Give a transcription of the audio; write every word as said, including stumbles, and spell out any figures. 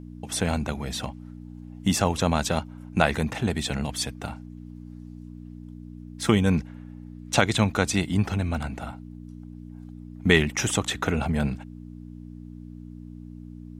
없어야 한다고 해서 이사 오자마자 낡은 텔레비전을 없앴다. 소희는 자기 전까지 인터넷만 한다. 매일 출석 체크를 하면